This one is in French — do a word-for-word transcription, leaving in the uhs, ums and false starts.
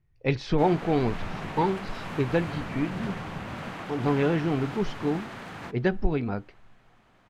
Elle se rencontre entre et d'altitude dans les régions de Cusco et d'Apurímac.